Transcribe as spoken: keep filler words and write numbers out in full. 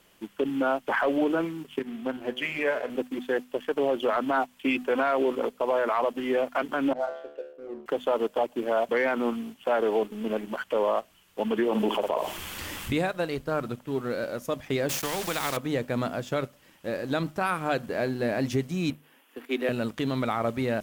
يتم تحولا في المنهجية التي سيتخذها زعماء في تناول القضايا العربية، أم أنها ستكون كسابقاتها بيان فارغ من المحتوى ومليء بالخطأ. في هذا الإطار دكتور صبحي، الشعوب العربية كما أشرت لم تعهد الجديد خلال القمم العربية